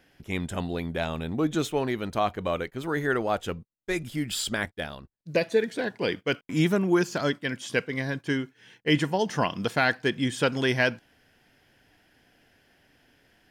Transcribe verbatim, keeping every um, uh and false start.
came tumbling down, and we just won't even talk about it because we're here to watch a big, huge smackdown. That's it, exactly. But even with, uh, you know, stepping ahead to Age of Ultron, the fact that you suddenly had